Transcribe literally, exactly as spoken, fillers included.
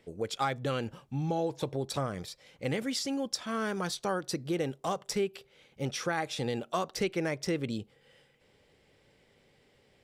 which I've done multiple times. And every single time I start to get an uptick in traction, an uptick in activity,